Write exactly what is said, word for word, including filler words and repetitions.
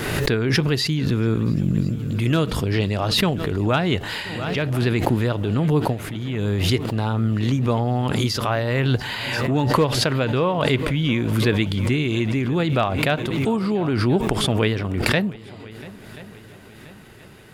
Je précise euh, d'une autre génération que Louaille. Jacques, vous avez couvert de nombreux conflits, euh, Vietnam, Liban, Israël ou encore Salvador, et puis vous avez guidé et aidé Louaille Barakat au jour le jour pour son voyage en Ukraine.